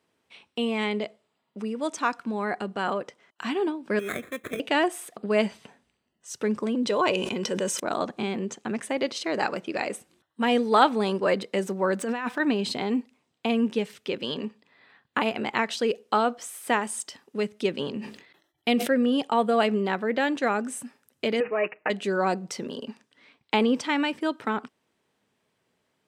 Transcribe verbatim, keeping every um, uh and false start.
And we will talk more about, I don't know, where life will take us with sprinkling joy into this world. And I'm excited to share that with you guys. My love language is words of affirmation and gift giving. I am actually obsessed with giving. And for me, although I've never done drugs, it is like a drug to me. Anytime I feel prompt